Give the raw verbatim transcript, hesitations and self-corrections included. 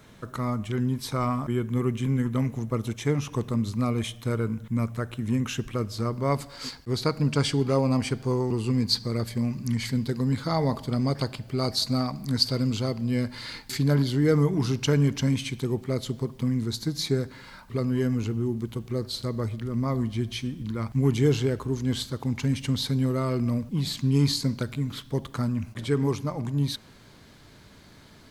Taka dzielnica jednorodzinnych domków, bardzo ciężko tam znaleźć teren na taki większy plac zabaw. W ostatnim czasie udało nam się porozumieć z parafią Świętego Michała, która ma taki plac na Starym Żabnie. Finalizujemy użyczenie części tego placu pod tą inwestycję. Planujemy, że byłby to plac zabaw i dla małych dzieci, i dla młodzieży, jak również z taką częścią senioralną i z miejscem takich spotkań, gdzie można ognisko.